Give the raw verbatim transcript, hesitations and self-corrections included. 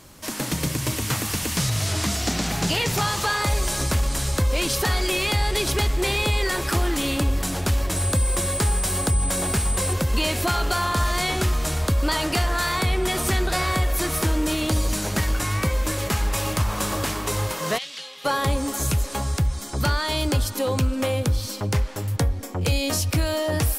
Geh vorbei, ich verliere dich mit Melancholie. Geh vorbei, mein Geheimnis enträtselst du nie. Wenn du weinst, wein nicht um mich, ich küsse